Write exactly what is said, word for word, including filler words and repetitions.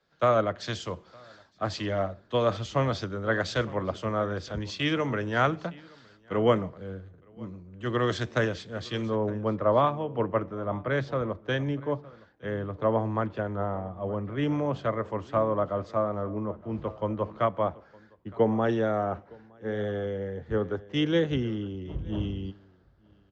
Dada el acceso hacia toda esa zona se tendrá que hacer por la zona de San Isidro, en Breña Alta, pero bueno, eh, yo creo que se está haciendo un buen trabajo por parte de la empresa, de los técnicos, eh, los trabajos marchan a, a buen ritmo, se ha reforzado la calzada en algunos puntos con dos capas y con mallas eh, geotextiles y, y